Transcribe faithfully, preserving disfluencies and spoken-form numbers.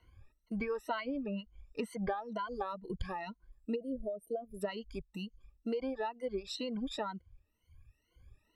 ਦਿਓਸਾਈ ਨੇ ਇਸ ਗੱਲ ਦਾ ਲਾਭ ਉਠਾਇਆ, ਮੇਰੀ ਹੌਸਲਾ ਅਫਜ਼ਾਈ ਕੀਤੀ, ਮੇਰੇ ਰਗ ਰੇਸ਼ੇ ਨੂੰ ਸ਼ਾਂਤ